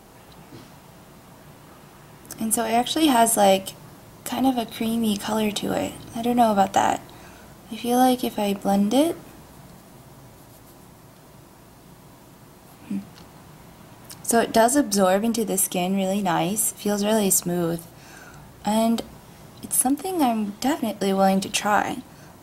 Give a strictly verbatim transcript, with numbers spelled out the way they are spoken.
And so it actually has like kind of a creamy color to it. I don't know about that. I feel like if I blend it, hmm. so it does absorb into the skin really nice, feels really smooth, and it's something I'm definitely willing to try.